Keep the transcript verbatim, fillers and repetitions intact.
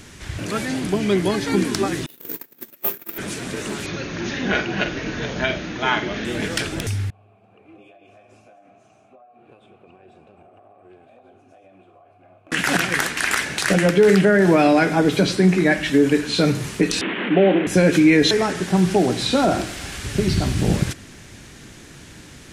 Bom, bem bom, como lá. Claro. So you're doing very well. I, I was just thinking actually that it's um, it's more than thirty years. I'd like to come forward, sir. Please come forward.